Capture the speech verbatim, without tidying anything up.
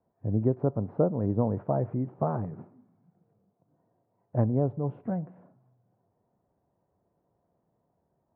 And he gets up and suddenly he's only five feet five. And he has no strength.